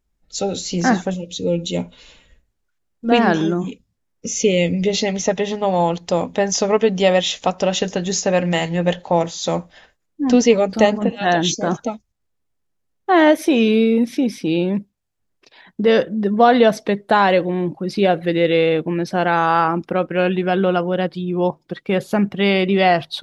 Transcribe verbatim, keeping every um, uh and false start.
So, sì, sto Eh, facendo psicologia. bello. Quindi sì, mi piace- mi sta piacendo molto. Penso proprio di aver fatto la scelta giusta per me, il mio percorso. Tu Eh, sei sono contenta della tua contenta. scelta? Eh sì, sì, sì. De- de- voglio aspettare comunque sì a vedere come sarà proprio a livello lavorativo, perché è sempre diverso.